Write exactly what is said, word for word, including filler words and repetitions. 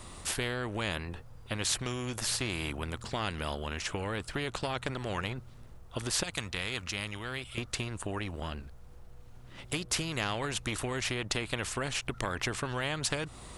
Fair wind and a smooth sea when the Clonmel went ashore at three o'clock in the morning of the second day of January eighteen forty-one. Eighteen hours before she had taken a fresh departure from Ram's Head